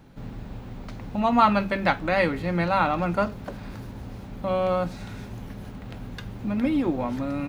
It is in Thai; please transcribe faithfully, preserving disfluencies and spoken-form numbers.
เพราะว่ามันเป็นดักได้อยู่ใช่ไหมล่ะแล้วมันก็เออมันไม่อยู่อ่ะมึง